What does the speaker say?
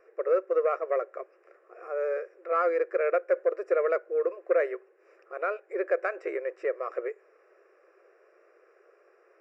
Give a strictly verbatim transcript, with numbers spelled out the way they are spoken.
பொதுவாக வழக்கம். அது ராகு இருக்கிற இடத்தை பொறுத்து சில வேளை கூடும் குறையும், ஆனால் இருக்கத்தான் செய்யும் நிச்சயமாகவே.